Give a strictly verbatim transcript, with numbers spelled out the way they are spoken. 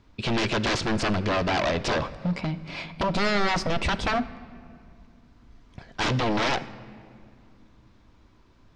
you can make adjustments on the go that way too. Okay. And do you use NutriQ? I do not.